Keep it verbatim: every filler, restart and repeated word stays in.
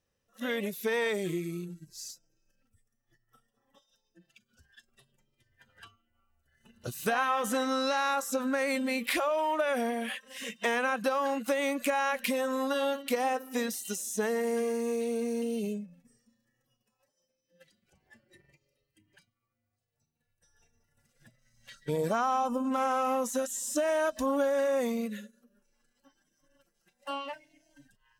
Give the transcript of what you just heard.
pretty face. A thousand lies have made me colder, and I don't think I can look at this the same. With all the miles that separate